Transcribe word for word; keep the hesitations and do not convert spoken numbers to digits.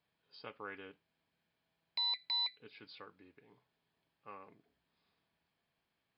separate it, it should start beeping. Um,